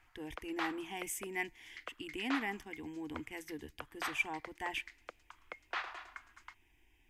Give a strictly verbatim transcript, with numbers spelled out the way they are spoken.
történelmi helyszínen, és idén rendhagyó módon kezdődött a közös alkotás.